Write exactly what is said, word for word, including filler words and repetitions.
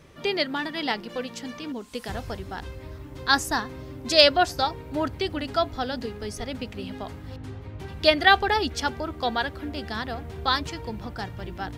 मूर्ति निर्माण में लगी पड़ी मूर्तिकार परिवार। आशा जे ए वर्ष मूर्ति गुड़िक भल दुई पैसा बिक्री हेब। केन्द्रापड़ा इच्छापुर कमारखंडी गाँवर पांच कुंभकार परिवार